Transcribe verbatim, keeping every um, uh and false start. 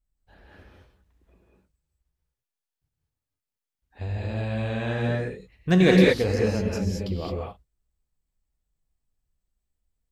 へえ。何がキラキラしてたんですか、水木は。